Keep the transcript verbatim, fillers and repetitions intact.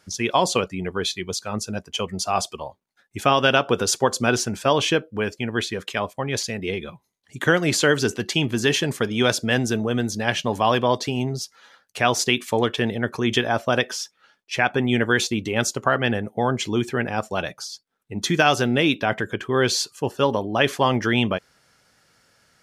also at the University of Wisconsin at the Children's Hospital. He followed that up with a sports medicine fellowship with University of California, San Diego. He currently serves as the team physician for the U S men's and women's national volleyball teams, Cal State Fullerton Intercollegiate Athletics, Chapman University Dance Department, and Orange Lutheran Athletics. In two thousand eight, Doctor Koutouris fulfilled a lifelong dream by